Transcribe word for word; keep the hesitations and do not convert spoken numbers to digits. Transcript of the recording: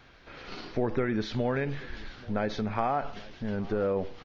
four thirty this morning, nice and hot, and uh,